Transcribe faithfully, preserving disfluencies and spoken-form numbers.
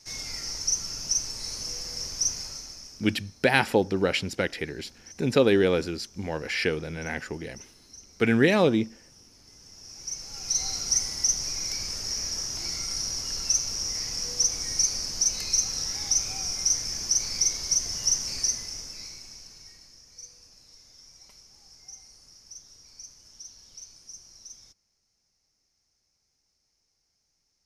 which baffled the Russian spectators until they realized it was more of a show than an actual game. But in reality,